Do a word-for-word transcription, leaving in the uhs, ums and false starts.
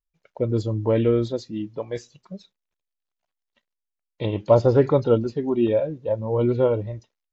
cuando son vuelos así domésticos, eh, pasas el control de seguridad y ya no vuelves a ver gente.